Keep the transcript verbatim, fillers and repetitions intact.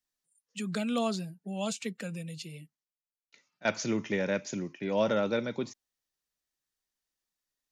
जो gun laws हैं वो और स्ट्रिक्ट कर देने चाहिए। एब्सोल्युटली यार, एब्सोल्युटली। और अगर मैं कुछ